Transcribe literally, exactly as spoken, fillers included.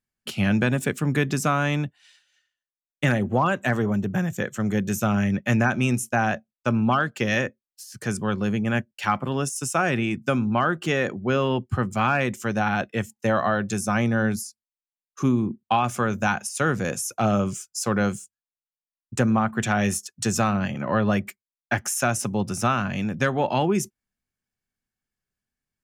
can benefit from good design. And I want everyone to benefit from good design. And that means that the market, because we're living in a capitalist society, the market will provide for that if there are designers who offer that service of sort of democratized design or like accessible design. There will always